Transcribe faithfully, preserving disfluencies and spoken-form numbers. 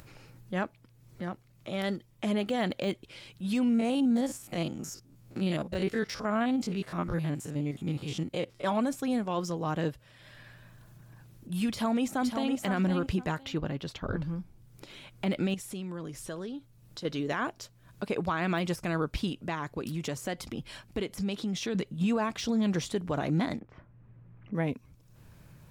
Yep. Yep. And, and again, it, you may miss things, you know, but if you're trying to be comprehensive in your communication, it honestly involves a lot of, you tell me something, tell me something and I'm going to repeat something. back to you what I just heard. Mm-hmm. And it may seem really silly to do that. Okay, why am I just going to repeat back what you just said to me? But it's making sure that you actually understood what I meant. Right.